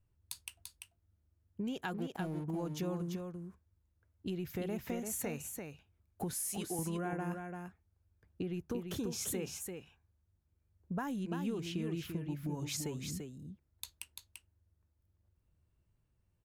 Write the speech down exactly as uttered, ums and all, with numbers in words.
Ní agogo ọjọ́rú, ìrìfẹ́rẹ́fẹ́ sẹ̀, kò sí òru rárá, ìrì tó kì í sẹ̀. Báyìí ni yóò ṣe rí fún gbogbo ọ̀sẹ̀ yìí.